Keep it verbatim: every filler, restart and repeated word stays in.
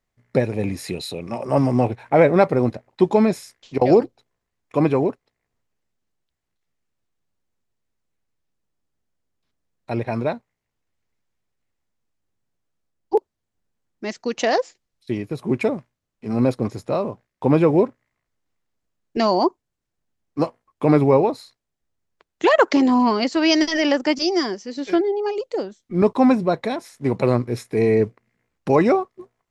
súper delicioso. No, no, no, no. A ver, una pregunta. ¿Tú comes Yo, yogurt? ¿Comes yogurt, Alejandra? ¿me escuchas? Sí, te escucho. Y no me has contestado. ¿Comes yogur? No, No. ¿Comes huevos? claro que no, eso viene de las gallinas, esos son animalitos. ¿No comes vacas? Digo, perdón, este, pollo.